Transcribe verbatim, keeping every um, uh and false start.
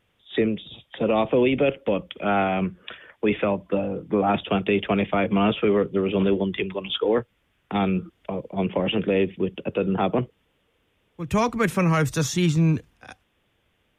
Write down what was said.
seemed set off a wee bit, but um, we felt the, the last twenty, twenty-five minutes we were there was only one team going to score, and uh, unfortunately it, it didn't happen. We'll talk about Finn Harps this season.